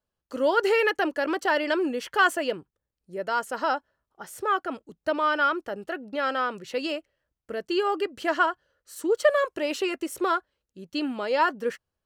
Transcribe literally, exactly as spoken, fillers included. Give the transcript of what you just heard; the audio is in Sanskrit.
क्रोधेन तं कर्मचारिणं निष्कासयम्, यदा सः अस्माकम् उत्तमानां तन्त्रज्ञानां विषये प्रतियोगिभ्यः सूचनां प्रेषयति स्म इति मया दृष्टम्।